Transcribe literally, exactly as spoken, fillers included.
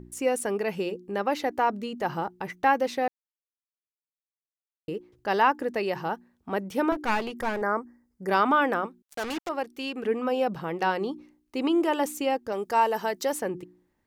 स्य सङ्ग्रहे नवशताब्दीतः अष्टादश कलाकृतयः, मध्यमकालिकानां ग्रामाणां समीपवर्ति मृण्मय भाण्डानि, तिमिङ्गलस्य कङ्कालः च सन्ति।